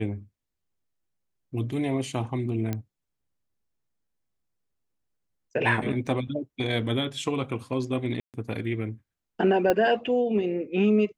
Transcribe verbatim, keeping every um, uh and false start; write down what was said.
كده. والدنيا ماشية الحمد لله. آه، الحمد. انت بدأت بدأت شغلك الخاص ده من امتى تقريبا؟ انا بدأته من قيمة